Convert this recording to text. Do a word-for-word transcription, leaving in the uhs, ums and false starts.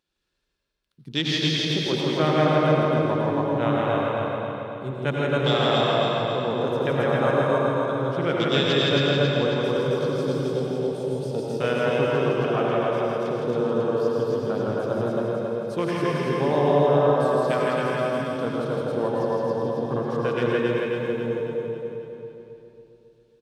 Když se podíváme na internet, na letecké mezinárodní, můžeme vidět, že ten boj se což vyvolalo sociální situaci, proč tedy